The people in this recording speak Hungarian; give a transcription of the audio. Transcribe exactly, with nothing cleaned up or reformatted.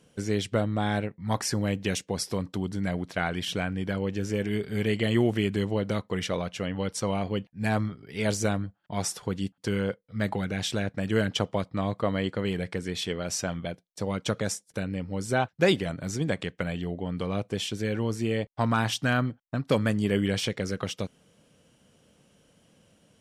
védekezésben már maximum egyes poszton tud neutrális lenni, de hogy azért ő, ő régen jó védő volt, de akkor is alacsony volt, szóval, hogy nem érzem azt, hogy itt megoldás lehetne egy olyan csapatnak, amelyik a védekezésével szenved. Szóval csak ezt tenném hozzá. De igen, ez mindenképpen egy jó gondolat, és azért Rozier, ha más nem, nem tudom mennyire üresek ezek a stat